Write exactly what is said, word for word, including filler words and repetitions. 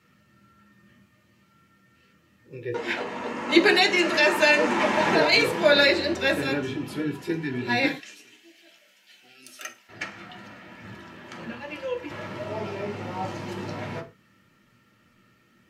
Okay. Ich bin nicht interessant. Der Eisboller ist interessant. Dann habe ich um zwölf Zentimeter. Hi.